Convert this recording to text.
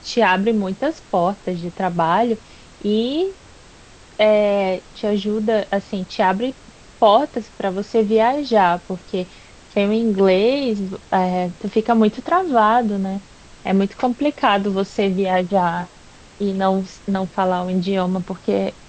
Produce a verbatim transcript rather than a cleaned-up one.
te abre muitas portas de trabalho e é, te ajuda, assim, te abre portas para você viajar, porque sem o inglês, é, tu fica muito travado, né? É muito complicado você viajar e não, não falar o idioma, porque